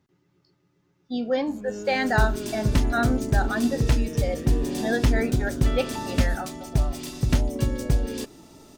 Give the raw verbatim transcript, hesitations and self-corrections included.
He wins the standoff and becomes the undisputed military dictator of the world.